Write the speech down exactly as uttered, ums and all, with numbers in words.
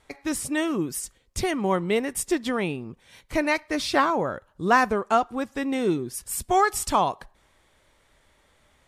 the snooze, ten more minutes to dream. Connect the shower, lather up with the news. Sports talk.